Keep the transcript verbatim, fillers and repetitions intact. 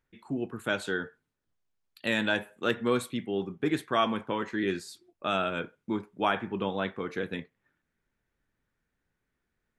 cool professor. And I, like most people, the biggest problem with poetry is uh, with why people don't like poetry, I think.